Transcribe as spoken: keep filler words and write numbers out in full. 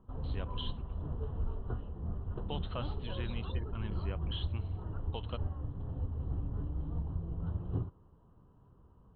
yapmıştım. Podcast üzerine içerik analizi yapmıştım. Podcast